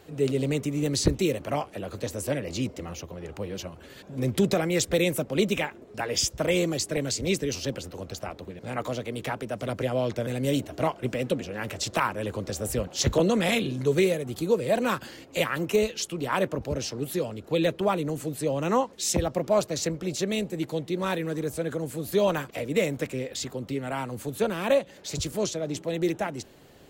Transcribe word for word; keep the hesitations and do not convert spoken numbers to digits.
degli elementi di sentire, però la contestazione è legittima, non so come dire. Poi io sono, in tutta la mia esperienza politica, dall'estrema estrema sinistra, io sono sempre stato contestato, quindi non è una cosa che mi capita per la prima volta nella mia vita, però ripeto, bisogna anche accettare le contestazioni. Secondo me il dovere di chi governa è anche studiare e proporre soluzioni. Quelle attuali non funzionano, se la proposta è semplicemente di continuare in una direzione che non funziona, è evidente che si continuerà a non funzionare. Se ci fosse la disponibilità di